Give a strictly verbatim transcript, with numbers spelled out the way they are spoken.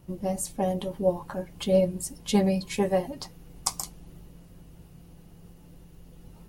best friend of Walker, James "Jimmy" Trivette.